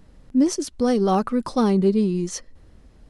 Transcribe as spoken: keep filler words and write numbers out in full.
Missus Blaylock reclined at ease.